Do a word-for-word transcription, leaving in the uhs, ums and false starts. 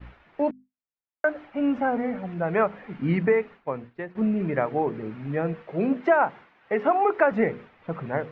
행사를 한다면 이백 번째 손님이라고 내면 공짜의 선물까지. 자, 그날